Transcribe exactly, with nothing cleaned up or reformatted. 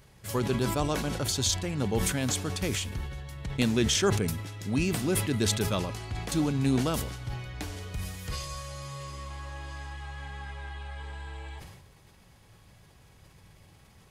for the development of sustainable transportation. In Lidköping, we've lifted this development to a new level.